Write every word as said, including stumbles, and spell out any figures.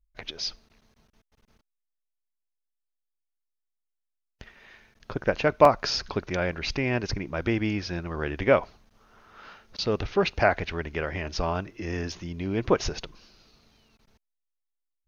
packages. Click that checkbox, click the I understand, it's going to eat my babies, and we're ready to go. So the first package we're going to get our hands on is the new input system.